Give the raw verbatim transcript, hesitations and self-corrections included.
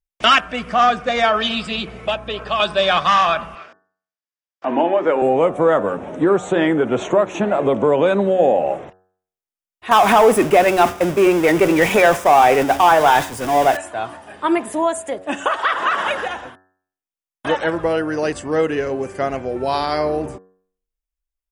Not because they are easy, but because they are hard. A moment that will live forever. You're seeing the destruction of the Berlin Wall. How How is it getting up and being there and getting your hair fried and the eyelashes and all that stuff? I'm exhausted. Everybody relates rodeo with kind of a wild...